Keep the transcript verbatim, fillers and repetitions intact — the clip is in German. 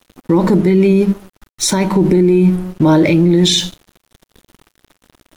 Rockabilly, Psychobilly, mal Englisch.